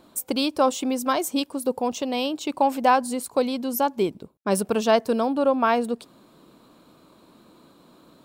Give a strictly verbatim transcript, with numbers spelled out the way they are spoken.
restrito aos times mais ricos do continente e convidados escolhidos a dedo. Mas o projeto não durou mais do que